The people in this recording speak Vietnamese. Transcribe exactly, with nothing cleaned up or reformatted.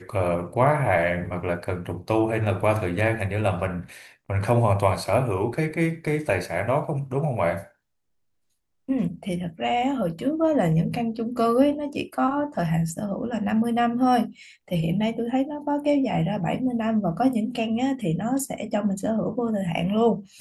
ờ, quá hạn hoặc là cần trùng tu, hay là qua thời gian hình như là mình mình không hoàn toàn sở hữu cái cái cái tài sản đó, không đúng không bạn? Ừ, thì thật ra á, hồi trước á, là những căn chung cư ấy, nó chỉ có thời hạn sở hữu là năm mươi năm thôi. Thì hiện nay tôi thấy nó có kéo dài ra bảy mươi năm, và có những căn á, thì nó sẽ cho mình sở hữu vô thời hạn luôn.